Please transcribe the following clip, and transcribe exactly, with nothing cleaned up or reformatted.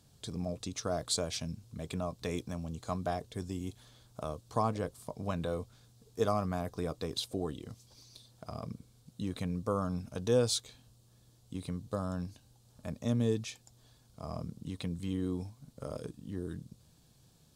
to the multi-track session, make an update, and then when you come back to the uh, project window, it automatically updates for you. Um, you can burn a disk, you can burn an image, um, you can view uh, your